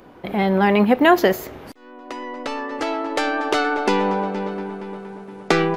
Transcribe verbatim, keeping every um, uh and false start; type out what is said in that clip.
and learning hypnosis.